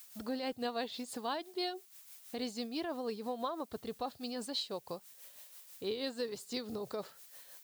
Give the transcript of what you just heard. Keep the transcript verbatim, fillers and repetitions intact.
гулять на вашей свадьбе», — резюмировала его мама, потрепав меня за щеку. «И завести внуков.